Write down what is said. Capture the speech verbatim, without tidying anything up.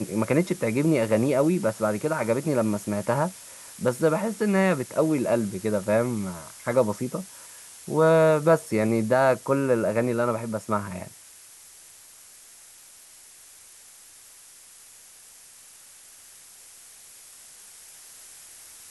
ما كانتش بتعجبني اغانيه قوي، بس بعد كده عجبتني لما سمعتها. بس بحس ان هي بتقوي القلب كده، فاهم؟ حاجة بسيطة وبس. يعني ده كل الاغاني اللي انا بحب اسمعها يعني.